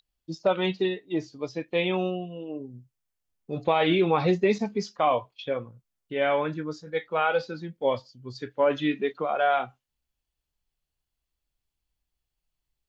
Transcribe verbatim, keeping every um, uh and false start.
Justamente isso. Você tem um, um país, uma residência fiscal, que chama, que é onde você declara seus impostos. Você pode declarar.